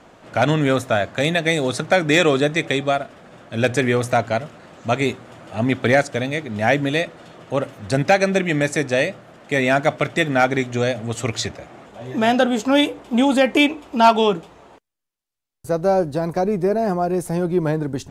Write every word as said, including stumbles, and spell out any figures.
कानून व्यवस्था है, कहीं ना कहीं हो सकता है देर हो जाती है कई बार लचर व्यवस्था कर, बाकी हम ये प्रयास करेंगे कि न्याय मिले और जनता के अंदर भी मैसेज जाए कि यहाँ का प्रत्येक नागरिक जो है वो सुरक्षित है। महेंद्र बिश्नोई, न्यूज़ अठारह, नागौर। ज़्यादा जानकारी दे रहे हैं हमारे सहयोगी महेंद्र बिश्नोई।